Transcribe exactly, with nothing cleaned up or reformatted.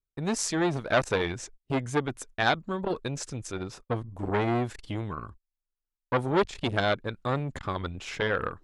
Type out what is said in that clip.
In this series of essays, he exhibits admirable instances of grave humor, of which he had an uncommon share.